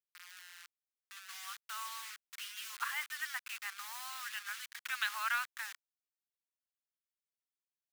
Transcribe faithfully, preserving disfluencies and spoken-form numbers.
Trío. Ah, esa es la que ganó Leonardo DiCaprio mejor Oscar.